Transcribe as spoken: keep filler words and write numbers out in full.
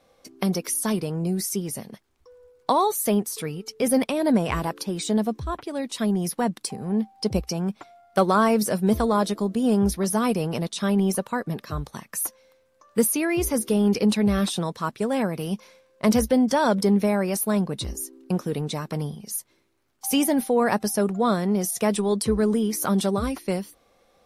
and exciting new season. All Saint Street is an anime adaptation of a popular Chinese webtoon depicting the lives of mythological beings residing in a Chinese apartment complex. The series has gained international popularity and has been dubbed in various languages, including Japanese. Season four, Episode one is scheduled to release on July fifth,